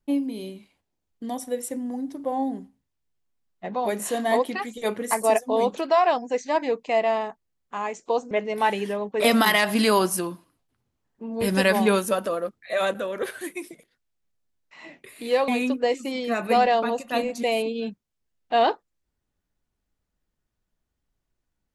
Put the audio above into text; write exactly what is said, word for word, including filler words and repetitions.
M. Nossa, deve ser muito bom. É Vou bom. adicionar aqui Outras, porque eu agora, preciso muito. outro dorama, não sei se você já viu, que era a esposa do meu marido, alguma coisa É assim. maravilhoso. É Muito bom. maravilhoso, eu adoro. Eu adoro. E eu muito Gente, eu desses ficava doramas que impactadíssima. tem. Hã?